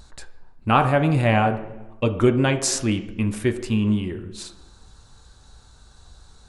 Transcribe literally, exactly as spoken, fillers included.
not having had a good night's sleep in fifteen years.